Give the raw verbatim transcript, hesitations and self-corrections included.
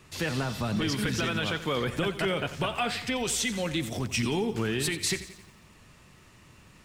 Faire la vanne. Oui, vous faites la vanne à chaque fois, oui. Donc, euh, bah, achetez aussi mon livre audio. Oui. C'est